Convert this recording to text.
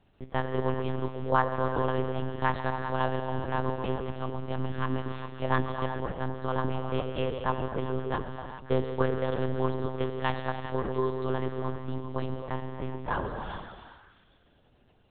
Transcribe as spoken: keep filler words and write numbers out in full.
Está devolviendo un cuatro dólares en casa por haber comprado un teléfono de Hammer, quedándose aportando solamente esta botella después del reembolso del cash por dos dólares con cincuenta centavos.